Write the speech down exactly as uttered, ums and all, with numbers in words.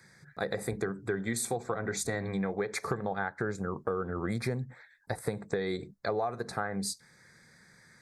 I, I think they're they're useful for understanding, you know, which criminal actors are, are in a region. I think they, a lot of the times,